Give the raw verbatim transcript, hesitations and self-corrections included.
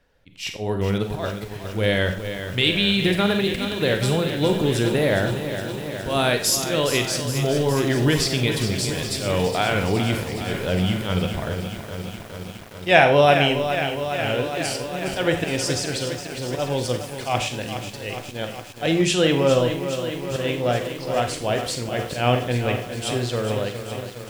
or going to the park, where maybe there's not that many people there because only locals are there, but still it's more, you're risking it to an extent. So I don't know, what do you think? I mean, you've gone to the park. Yeah, well, I mean, yeah, well, I mean, you know, it's, with everything, it's just, there's, a, there's a levels of caution that you can take. You know, I usually will bring like Clorox wipes and wipe down any like benches or like